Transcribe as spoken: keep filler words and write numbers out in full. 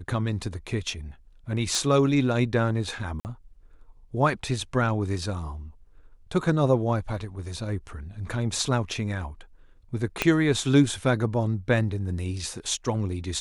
come into the kitchen, and he slowly laid down his hammer, wiped his brow with his arm, took another wipe at it with his apron, and came slouching out, with a curious loose vagabond bend in the knees that strongly